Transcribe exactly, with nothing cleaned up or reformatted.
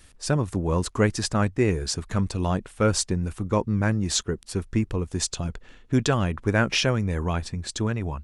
Some of the world's greatest ideas have come to light first in the forgotten manuscripts of people of this type who died without showing their writings to anyone.